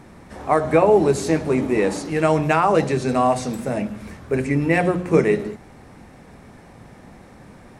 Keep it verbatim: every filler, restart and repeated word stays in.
Our goal is simply this. You know, knowledge is an awesome thing, but if you never put it